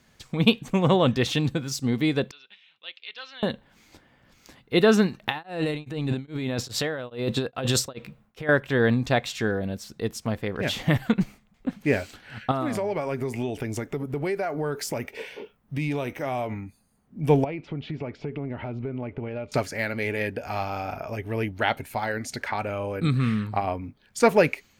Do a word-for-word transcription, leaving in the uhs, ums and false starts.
sweet little addition to this movie that doesn't, like, it doesn't, it doesn't add anything to the movie necessarily. It just, uh, just like character and texture, and it's it's my favorite. Yeah, yeah. Um, it's all about like those little things, like the the way that works, like the like um the lights when she's like signaling her husband, like the way that stuff's animated, uh, like really rapid fire and staccato, and mm-hmm. um stuff like